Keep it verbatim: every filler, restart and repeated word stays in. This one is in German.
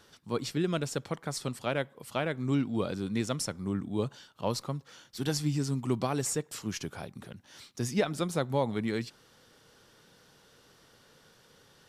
Ich will immer, dass der Podcast von Freitag, Freitag null Uhr, also nee, Samstag null Uhr rauskommt, sodass wir hier so ein globales Sektfrühstück halten können. Dass ihr am Samstagmorgen, wenn ihr euch